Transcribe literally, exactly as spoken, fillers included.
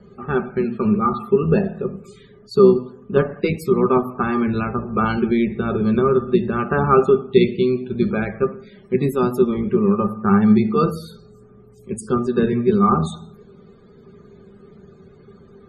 happened from last full backup. So that takes a lot of time and a lot of bandwidth, or whenever the data also taking to the backup, it is also going to a lot of time because it's considering the last